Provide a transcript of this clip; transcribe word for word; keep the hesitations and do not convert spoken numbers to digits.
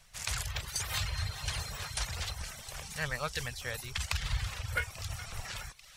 Yeah, my ultimate's ready.